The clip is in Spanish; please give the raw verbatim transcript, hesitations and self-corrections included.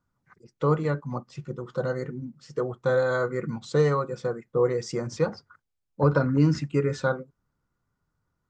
historia, como si que te gustara ver, si te gustara ver museos, ya sea de historia, de ciencias, o también si quieres algo.